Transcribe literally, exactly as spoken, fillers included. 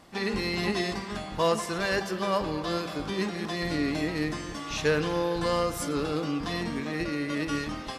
Hasret kaldık biri, şen olasın biri.